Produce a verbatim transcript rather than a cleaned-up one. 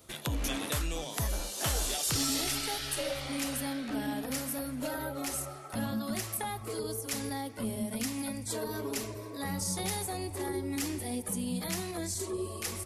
Tiffany's and bottles of bubbles. Girls with tattoos feel like getting in trouble. Lashes and diamonds, A T M machines.